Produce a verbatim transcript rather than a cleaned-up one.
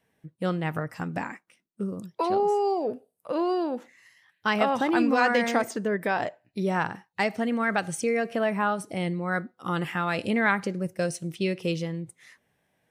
you'll never come back. Ooh, chills. Ooh, ooh. I have oh, plenty I'm more. I'm glad they trusted their gut. Yeah. I have plenty more about the serial killer house and more on how I interacted with ghosts on a few occasions.